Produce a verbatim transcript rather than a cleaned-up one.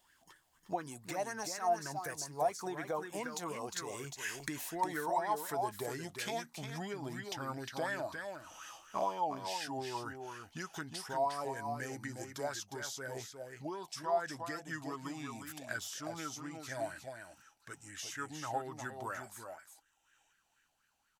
When you get an assignment that's likely to go into O T before you're off for the day, you can't really turn it down. Oh, sure, you can try and maybe the desk will say, we'll try to get you relieved as soon as we can, but you shouldn't hold your breath.